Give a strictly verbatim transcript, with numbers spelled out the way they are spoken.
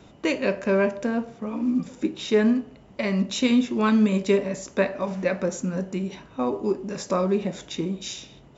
take a character from fiction and change one major aspect of their personality how would the story have changed